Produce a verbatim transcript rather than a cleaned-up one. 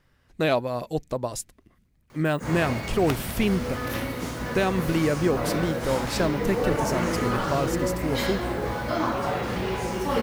när jag var åtta bast. Men, men Cruyff-finten, den blev ju också lite av kännetecken tillsammans med Barskis tvåfot.